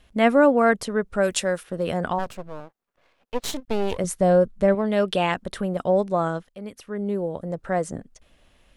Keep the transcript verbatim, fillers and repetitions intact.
never a word to reproach her for the unalterable. It should be as though there were no gap between the old love and its renewal in the present.